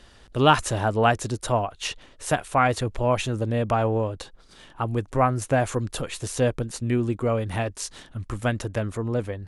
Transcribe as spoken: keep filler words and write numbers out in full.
The latter had lighted a torch, set fire to a portion of the nearby wood, and with brands therefrom touched the serpents' newly growing heads and prevented them from living.